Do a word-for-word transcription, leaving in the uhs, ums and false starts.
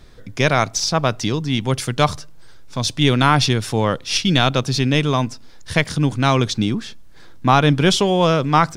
Gerard Sabatil, die wordt verdacht van spionage voor China. Dat is in Nederland gek genoeg nauwelijks nieuws. Maar in Brussel uh, maakt